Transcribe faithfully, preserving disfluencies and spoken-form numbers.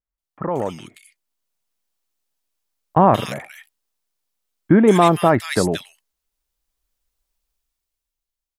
Prologi. Aarre. Ylimaan taistelu.